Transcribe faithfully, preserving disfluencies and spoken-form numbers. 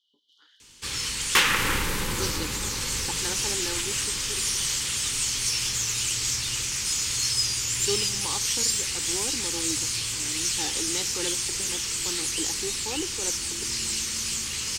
بالظبط. فاحنا مثلا لو جيت شفت دول هم اكتر ادوار مرغوبه، يعني انت الناس ولا بتحب هناك تكون في الاخير خالص ولا بتحب